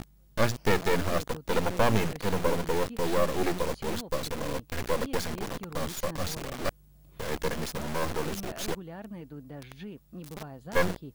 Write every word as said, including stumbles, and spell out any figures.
S T T:n haastattelema P A Min edunvalvontajohtaja Jaana Ylipalo puolestaan sanoo, että he käyvät jäsenkunnan kanssa asiaa läpi ja etenemisen mahdollisuuksia.